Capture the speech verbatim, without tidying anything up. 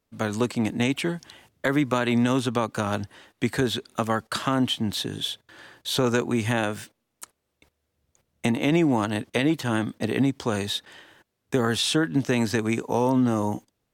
by looking at nature. Everybody knows about God because of our consciences, so that we have, in anyone, at any time, at any place, there are certain things that we all know